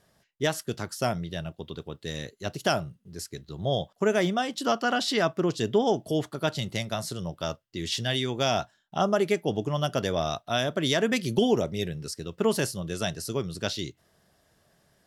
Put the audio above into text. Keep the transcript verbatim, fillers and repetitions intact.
安くたくさんみたいなことでこうやってやってきたんですけれども、これが今一度新しいアプローチでどう高付加価値に転換するのかっていうシナリオがあんまり結構僕の中ではやっぱりやるべきゴールは見えるんですけど、プロセスのデザインってすごい難しい